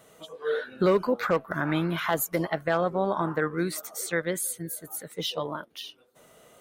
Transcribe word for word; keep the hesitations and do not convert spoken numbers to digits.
Local programming has been available on the Roost service since its official launch.